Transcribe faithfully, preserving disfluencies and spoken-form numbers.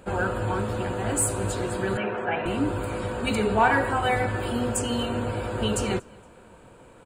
work on campus, which is really exciting. We do watercolor, painting, painting of